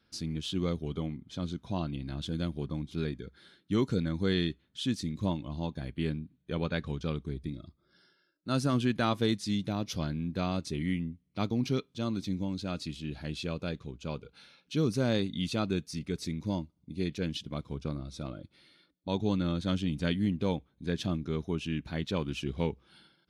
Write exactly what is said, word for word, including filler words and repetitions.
型的室外活动，像是跨年啊、圣诞活动之类的，有可能会视情况然后改变要不要戴口罩的规定啊。那像是搭飞机、搭船、搭捷运、搭公车这样的情况下，其实还是要戴口罩的。只有在以下的几个情况，你可以暂时的把口罩拿下来，包括呢，像是你在运动、你在唱歌或是拍照的时候，